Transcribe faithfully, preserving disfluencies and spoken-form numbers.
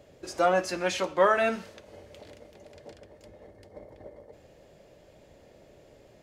It's done its initial burn-in.